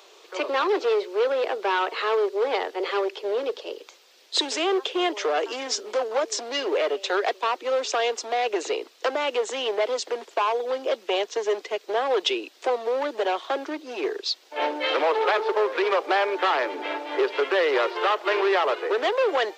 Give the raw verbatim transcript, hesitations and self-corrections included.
Technology is really about how we live and how we communicate. Suzanne Cantra is the What's New editor at Popular Science magazine, a magazine that has been following advances in technology for more than a hundred years. The most fanciful dream of mankind is today a startling reality. Remember when